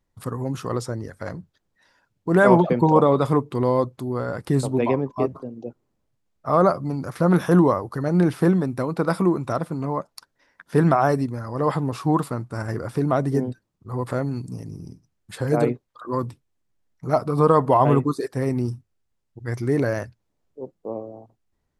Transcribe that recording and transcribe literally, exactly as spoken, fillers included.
ما فرقهمش ولا ثانيه، فاهم؟ اه ولعبوا بقى فهمت اه. كوره ودخلوا بطولات طب وكسبوا ده مع جامد بعض. جدا ده. اه لا، من الافلام الحلوه. وكمان الفيلم انت وانت داخله انت عارف ان هو فيلم عادي، ما ولا واحد مشهور، فانت هيبقى فيلم عادي امم. جدا، اللي هو فاهم يعني، مش هيضرب ايوه. الدرجه دي. لا ده ضرب وعملوا ايوه. جزء تاني، وكانت ليله يعني. اوبا.